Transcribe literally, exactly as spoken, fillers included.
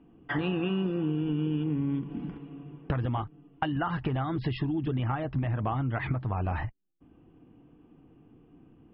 तर्जमा, अल्लाह के नाम से शुरू जो निहायत मेहरबान रहमत वाला है।